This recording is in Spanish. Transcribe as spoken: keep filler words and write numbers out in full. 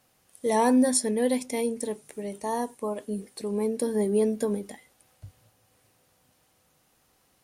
La banda sonora está interpretada por instrumentos de viento metal.